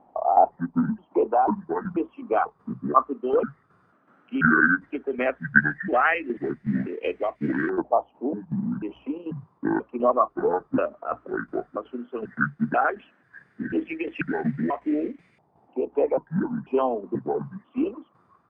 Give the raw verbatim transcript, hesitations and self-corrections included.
a hospedar, investigar. Passo dois, que você começa a slide, é de apoio, passo fundo, destino, que nova própria, a solução de dificuldades, e esse investimento, passo um, que pega a produção do ponto de ensino,